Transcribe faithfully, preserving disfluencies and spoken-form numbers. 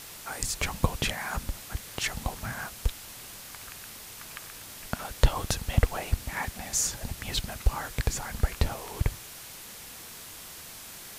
Ice Jungle Jam, a jungle map. Uh, Toad's Midway Madness, an amusement park designed by Toad.